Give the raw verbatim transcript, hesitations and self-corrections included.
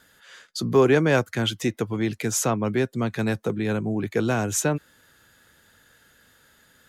Så börja med att kanske titta på vilken samarbete man kan etablera med olika lärcentrum.